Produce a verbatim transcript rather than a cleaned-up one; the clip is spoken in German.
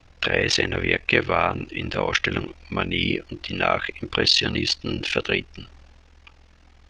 Drei seiner Werke waren in der Ausstellung Manet und die Nachimpressionisten vertreten.